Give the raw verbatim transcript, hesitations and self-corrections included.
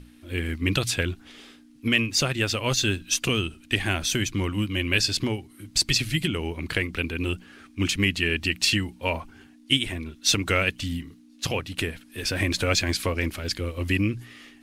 øh, mindretal. Men så har de altså også strøget det her søgsmål ud med en masse små specifikke love omkring blandt andet multimediedirektiv og e-handel, som gør, at de tror, de kan altså, have en større chance for rent faktisk at, at vinde.